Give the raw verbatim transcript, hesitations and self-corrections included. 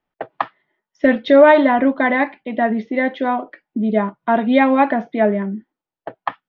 Zertxobait larrukarak eta distiratsuak dira, argiagoak azpialdean.